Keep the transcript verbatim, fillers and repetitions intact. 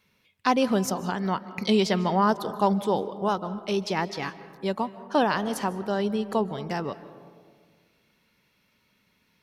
啊，你分数可安怎？伊就先问我做讲作文，我就讲 A 加加，伊就讲好啦，安尼差不多，你国文应该无。